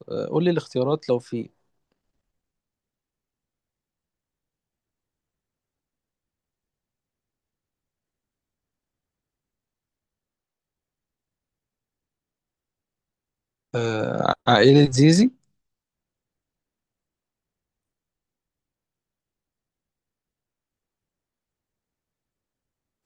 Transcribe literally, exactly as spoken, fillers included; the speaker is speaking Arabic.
آه، قول لي الاختيارات لو في. آه، عائلة زيزي.